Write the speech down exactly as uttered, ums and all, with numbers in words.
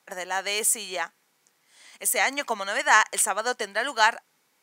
de la dehesilla. Ese año, como novedad, el sábado tendrá lugar